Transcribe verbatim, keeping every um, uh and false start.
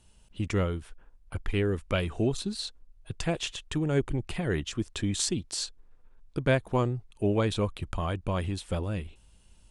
He drove a pair of bay horses attached to an open carriage with two seats, the back one always occupied by his valet.